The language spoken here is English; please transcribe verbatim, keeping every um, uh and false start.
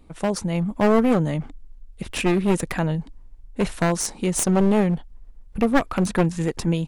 a false name or a real name? If true, he is a canon. If false, he is some unknown. But of what consequence is it to me